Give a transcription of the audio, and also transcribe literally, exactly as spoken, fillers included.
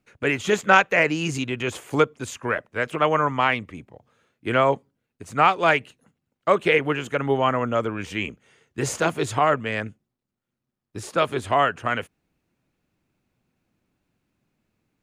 But it's just not that easy to just flip the script. That's what I want to remind people. You know, it's not like, okay, we're just going to move on to another regime. This stuff is hard, man. This stuff is hard trying to